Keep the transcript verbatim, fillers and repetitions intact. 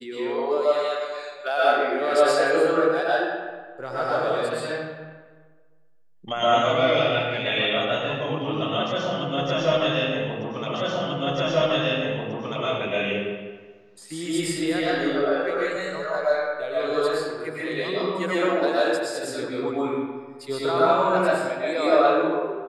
Yo, claro, primero vas a hacer el frontal, pero ajá, ¿qué vas a hacer? Mano, pero que le bastante un concurso, no es eso, no es eso, no es un concurso, no es eso, no es eso, no es un concurso, la verdad. Sí, sí, ya yo lo pequeño, ¿no? Ya luego es porque me yo no quiero jugar, es muy. Si yo trabajo en la cafetería o algo,